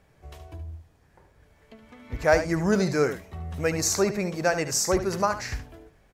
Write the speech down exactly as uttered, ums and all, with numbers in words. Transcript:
Okay, you really do. I mean, you're sleeping, you don't need to sleep as much.